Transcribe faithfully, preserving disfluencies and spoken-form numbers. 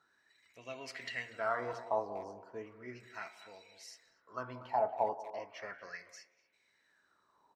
The levels contain various puzzles, including moving platforms, lemming catapults, and trampolines.